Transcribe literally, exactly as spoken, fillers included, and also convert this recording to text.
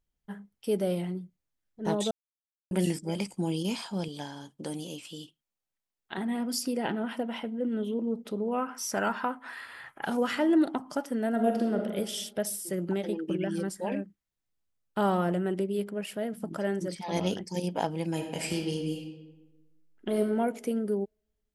كده يعني طب الموضوع. بالنسبة لك مريح ولا الدنيا ايه فيه؟ انا بصي، لا انا واحده بحب النزول والطلوع الصراحه. هو حل مؤقت ان انا برضو ما بقاش بس دماغي لما كلها البيبي يكبر. مثلا. اه لما البيبي يكبر شويه بفكر انزل شغالة طبعا ايه أكيد. طيب قبل ما يبقى فيه بيبي؟ ماركتينج